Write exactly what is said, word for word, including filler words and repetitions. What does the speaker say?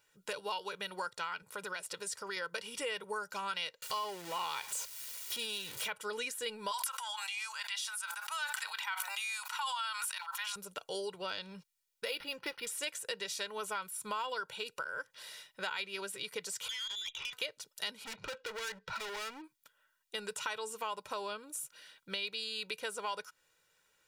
that Walt Whitman worked on for the rest of his career, but he did work on it a lot. He kept releasing multiple new editions of the book that would have new poems and revisions of the old one. The eighteen fifty-six edition was on smaller paper. The idea was that you could just kick it, and he put the word poem in the titles of all the poems, maybe because of all the